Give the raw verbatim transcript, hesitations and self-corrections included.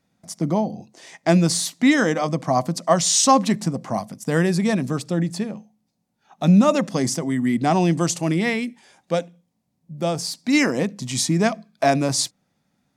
That's the goal. And the spirit of the prophets are subject to the prophets. There it is again in verse thirty-two. Another place that we read, not only in verse twenty-eight, but the spirit, did you see that? And the